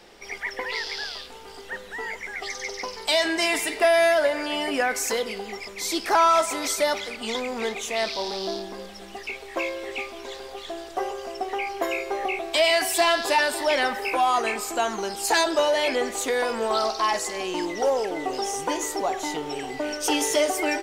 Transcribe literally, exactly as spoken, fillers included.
And there's a girl in New York City, she calls herself the human trampoline. And sometimes when I'm falling, stumbling, tumbling in turmoil, I say, whoa, is this what you mean? She says we're